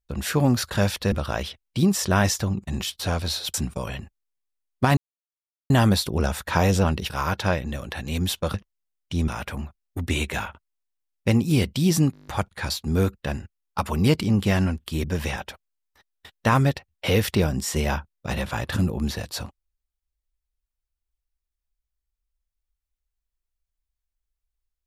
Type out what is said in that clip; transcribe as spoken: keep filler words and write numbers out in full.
und Führungskräfte im Bereich Dienstleistung und Services wollen. Mein Name ist Olaf Kaiser und ich rate in der Unternehmensberatung die Beratung Ubega. Wenn ihr diesen Podcast mögt, dann abonniert ihn gern und gebt Bewertung. Damit helft ihr uns sehr bei der weiteren Umsetzung.